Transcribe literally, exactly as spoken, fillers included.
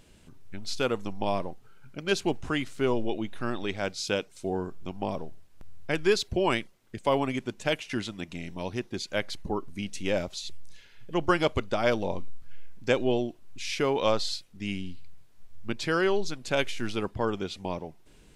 instead of the model. And this will pre-fill what we currently had set for the model. At this point, if I want to get the textures in the game, I'll hit this export V T Fs. It'll bring up a dialog that will show us the materials and textures that are part of this model.